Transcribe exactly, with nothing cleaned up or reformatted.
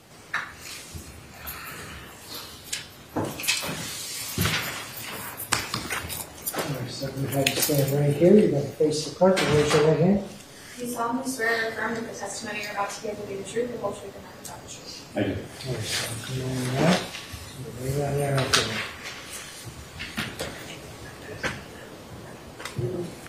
So you have to stand right here. You're going to face the clerk and raise your right hand. Do you solemnly swear or affirm that the testimony you're about to give will be the truth, the whole truth, and nothing but the truth? I do. Right, so come on that. So lay down there right there.